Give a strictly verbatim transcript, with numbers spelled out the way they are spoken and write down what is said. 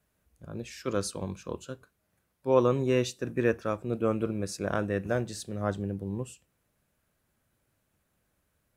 Yani şurası olmuş olacak. Bu alanın y eşittir bir etrafında döndürülmesiyle elde edilen cismin hacmini bulunuz.